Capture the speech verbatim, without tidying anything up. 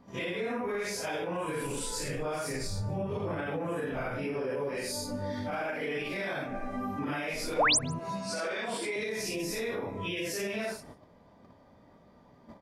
Enviaron pues algunos de sus secuaces junto con algunos del partido de Herodes para que le dijeran: Maestro, sabemos que eres sincero y enseñas